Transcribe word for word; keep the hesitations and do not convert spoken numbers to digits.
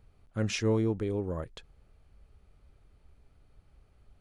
I'm sure you'll be all right.